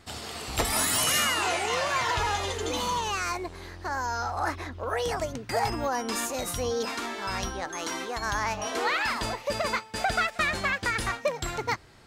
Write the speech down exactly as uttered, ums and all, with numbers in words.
Oh, really good one, Sissy. Ay, ay, ay. Wow!